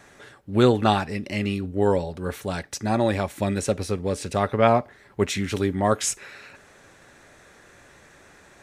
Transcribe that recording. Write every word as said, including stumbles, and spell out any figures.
will not in any world reflect not only how fun this episode was to talk about, which usually marks